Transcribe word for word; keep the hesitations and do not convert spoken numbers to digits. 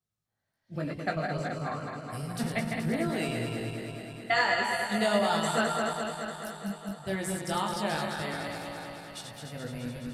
When the kettlebells are on. Really? Yes. You know, um, there's a doctor out there, I forget her name.